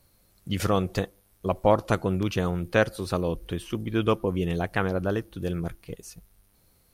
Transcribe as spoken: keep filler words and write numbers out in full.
Di fronte la porta conduce a un terzo salotto e subito dopo viene la camera da letto del marchese.